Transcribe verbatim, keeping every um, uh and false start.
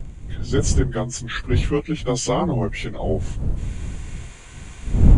setzt dem Ganzen sprichwörtlich das Sahnehäubchen auf.